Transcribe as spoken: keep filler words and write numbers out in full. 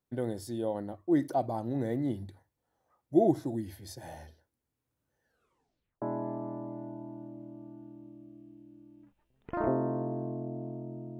into ngesiyona uyicabanga ungenye into kuhle ukuyifisela.